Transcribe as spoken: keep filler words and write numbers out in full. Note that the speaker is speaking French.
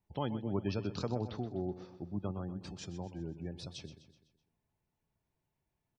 Et nous, on voit déjà de très bons retours au, au bout d'un an et demi de fonctionnement du, du M-Search.